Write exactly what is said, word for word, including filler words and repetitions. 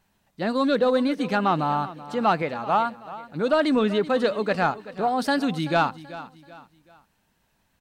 ရန်ကုန်မြို့တော်ဝင်နေစီခမ်းမမှာကျင်းပခဲ့တာပါအမျိုးသားဒီမိုကရေစီအဖွဲ့ချုပ်ဥက္ကဋ္ဌဒေါ်အောင်ဆန်းစုကြည်က